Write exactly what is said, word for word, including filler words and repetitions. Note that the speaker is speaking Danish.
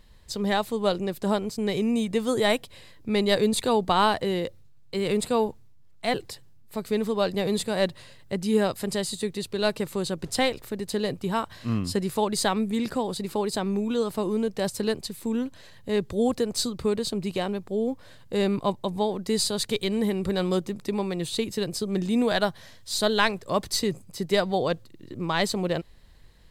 som herrefodbolden efterhånden sådan er inde i, det ved jeg ikke. Men jeg ønsker jo bare, øh, jeg ønsker jo alt for kvindefodbolden. Jeg ønsker, at, at de her fantastisk dygtige spillere kan få sig betalt for det talent, de har, mm. så de får de samme vilkår, så de får de samme muligheder for at udnytte deres talent til fulde, øh, bruge den tid på det, som de gerne vil bruge, øhm, og, og hvor det så skal ende henne på en eller anden måde, det, det må man jo se til den tid. Men lige nu er der så langt op til, til der, hvor at mig som moderne